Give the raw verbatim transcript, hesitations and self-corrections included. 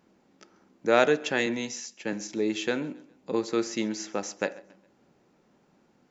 The other Chinese translation also seems suspect.